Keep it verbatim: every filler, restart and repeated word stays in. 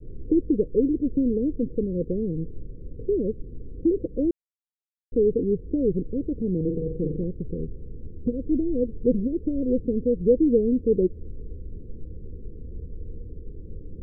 fifty to eighty percent less than similar brands. Plus, click all ways that you save and overcome manufacturing practices. Pack your bag with high-quality essentials you'll be wearing for vacation.